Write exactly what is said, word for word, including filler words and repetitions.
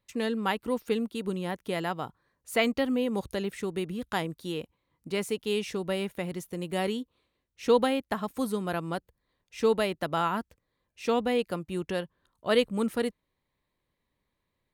international micro film کی بنیاد کے علاوہ سینٹر میں مختلف شعبے بھی قائم کیے جیسے کہ شعبہ فہرست نگاری، شعبہ تحفظ و مرمت، شعبہ طباعت، شعبہ کمپیوٹر اور ایک منفرد